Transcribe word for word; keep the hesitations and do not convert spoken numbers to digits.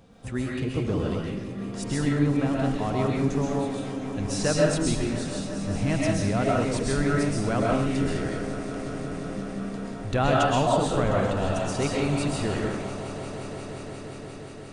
three capability, steering wheel mounted audio controls, and seven speakers, enhancing the audio experience throughout the interior. Dodge also prioritized safety and security.